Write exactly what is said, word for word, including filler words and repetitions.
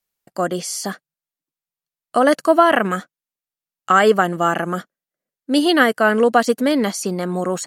Kodissa. Oletko varma? Aivan varma. Mihin aikaan lupasit mennä sinne, Murus?